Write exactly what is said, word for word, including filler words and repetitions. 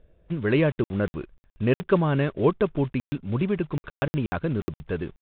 விளையாட்டு உணர்வு நெருக்கமான ஓட்டப் போட்டியில் முடிவெடுக்கும் காரணியாக நிரூபித்தது.